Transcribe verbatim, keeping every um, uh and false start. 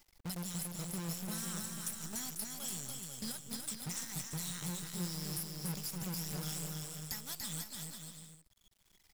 บรรยายของคุณว่าสามารถช่วยลดน้ำหนักได้นะคะอันนี้คือสิ่งที่คุณทำไว้แต่ว่าแต่ว่า